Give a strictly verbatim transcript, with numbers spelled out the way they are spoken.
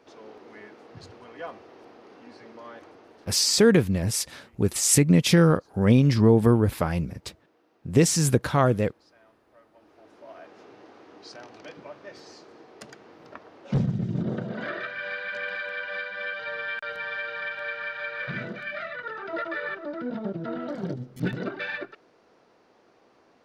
with Mister Will Young using my assertiveness with signature Range Rover refinement. This is the car that sounds a bit like this.